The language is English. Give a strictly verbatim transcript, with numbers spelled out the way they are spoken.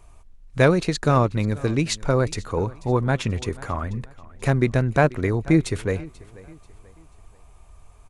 Though it is gardening of the least poetical or imaginative kind, can be done badly or beautifully.